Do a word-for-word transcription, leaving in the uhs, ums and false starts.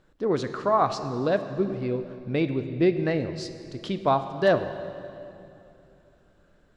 There was a cross in the left boot heel made with big nails to keep off the devil.